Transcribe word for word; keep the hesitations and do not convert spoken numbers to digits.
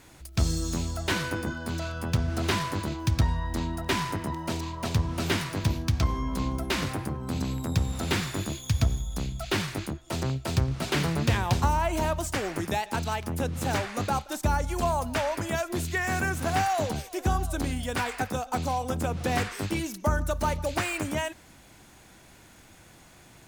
To tell about this guy, you all know me as me scared as hell. He comes to me at night after I crawl into bed. He's burnt up like a weenie and